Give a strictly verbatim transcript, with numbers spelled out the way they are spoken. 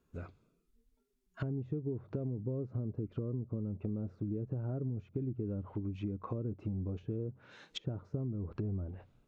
همیشه گفتم و باز هم تکرار میکنم که مسئولیت هر مشکلی که در خروجی کار تیم باشه شخصا به عهده منه.